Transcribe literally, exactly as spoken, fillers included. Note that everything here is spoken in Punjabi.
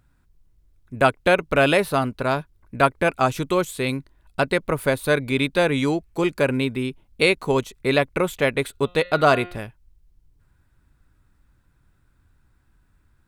ਡਾਕਟਰ ਪ੍ਰਲਯ ਸਾਂਤਰਾ, ਡਾਕਟਰ ਆਸ਼ੂਤੋਸ਼ ਸਿੰਘ ਅਤੇ ਪ੍ਰੋਫੈਸਰ ਗਿਰੀਧਰ ਯੂ ਕੁਲਕਰਨੀ ਦੀ ਇਹ ਖੋਜ ਇਲੈਕਟ੍ਰੋਸਟੈਟਿਕਸ ਉੱਤੇ ਅਧਾਰਿਤ ਹੈ।